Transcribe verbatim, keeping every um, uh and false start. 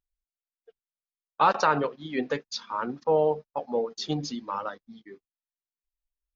把贊育醫院的產科學務遷至瑪麗醫院